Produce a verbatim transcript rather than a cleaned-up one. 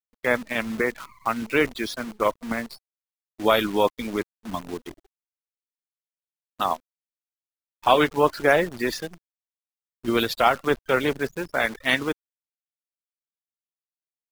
can embed one hundred JSON documents while working with MongoDB. Now, how it works, guys? JSON, you will start with curly braces and end with